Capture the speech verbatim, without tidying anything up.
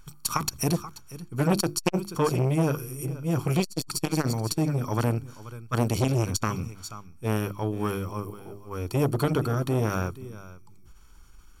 træt af det. Vi bliver nødt til at tænke på en mere, en mere holistisk tilgang over tingene, og hvordan, hvordan det hele hænger sammen. Øh, og, og, og det, jeg begyndte at gøre, det er